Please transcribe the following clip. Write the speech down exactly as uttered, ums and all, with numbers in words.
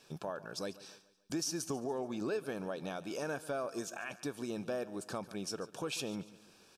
partners. Like, this is the world we live in right now. The N F L is actively in bed with companies that are pushing